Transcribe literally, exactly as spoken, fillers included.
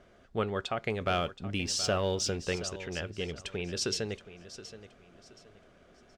when we're talking about these cells and things that you're navigating between, this is an